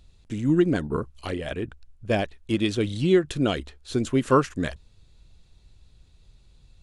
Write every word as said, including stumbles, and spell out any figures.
Do you remember, I added, that it is a year tonight since we first met?